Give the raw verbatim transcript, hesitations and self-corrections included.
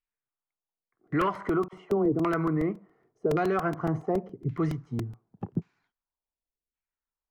Lorsque l'option est dans la monnaie, sa valeur intrinsèque est positive.